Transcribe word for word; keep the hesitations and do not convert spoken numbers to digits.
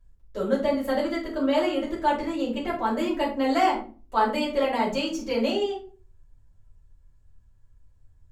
தொண்ணூத்தஞ்சு சதவீதத்துக்கு மேல எடுத்துக்காட்டுன்னு என்கிட்ட பந்தயம் கட்டினல, பந்தயத்துல நான் ஜெயிச்சிட்டேனே.